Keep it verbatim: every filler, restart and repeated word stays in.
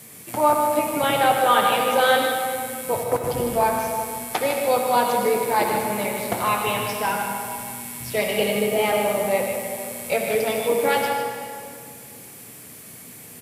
Well, I picked mine up on Amazon for fourteen bucks. Great book, lots of great projects in there, some op-amp stuff. Starting to get into that a little bit. If there's any cool projects.